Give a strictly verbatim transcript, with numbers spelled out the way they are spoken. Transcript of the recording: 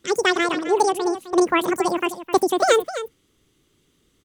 I teach guys guide on the new videos for me, the mini course. It helps you get your first fifty shirts. And